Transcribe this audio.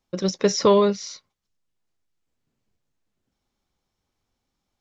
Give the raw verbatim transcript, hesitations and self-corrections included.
outras pessoas.